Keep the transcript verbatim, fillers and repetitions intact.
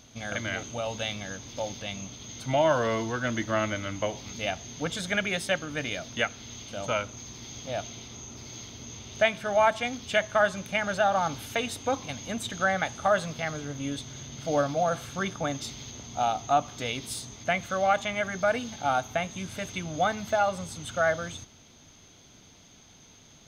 or hey, welding or bolting. Tomorrow we're going to be grinding and bolting. Yeah, which is going to be a separate video. Yeah. So, so. yeah. Thanks for watching. Check Cars and Cameras out on Facebook and Instagram at Cars and Cameras Reviews for more frequent uh, updates. Thanks for watching, everybody. Uh, thank you, fifty-one thousand subscribers.